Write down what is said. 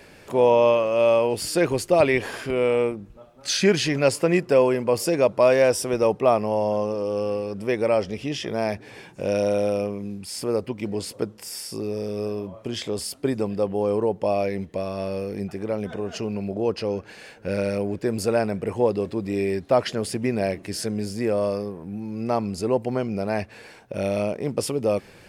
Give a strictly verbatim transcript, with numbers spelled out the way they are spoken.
Ko vseh ostalih širših nastanitev in pa vsega pa je seveda v planu dve garažni hiši, ne. Seveda tukaj bo spet prišlo s pridom, da bo Evropa in pa integralni proračun omogočal v tem zelenem prehodu tudi takšne vsebine, ki se mi zdijo nam zelo pomembne, ne. In pa seveda